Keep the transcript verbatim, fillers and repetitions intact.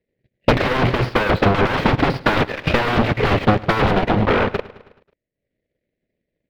He currently serves on the Washington State Higher Education Parliament in Berkeley.